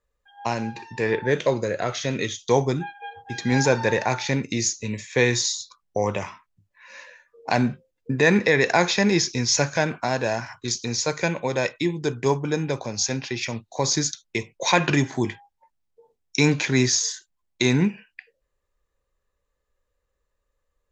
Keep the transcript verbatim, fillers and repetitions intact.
and the rate of the reaction is double, it means that the reaction is in phase order. And then a reaction is in second order, is in second order if the doubling the concentration causes a quadruple increase in